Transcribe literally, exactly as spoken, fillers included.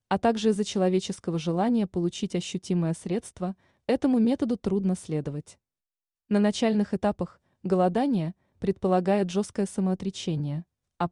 а также из-за человеческого желания получить ощутимое средство, этому методу трудно следовать. На начальных этапах голодание предполагает жесткое самоотречение, а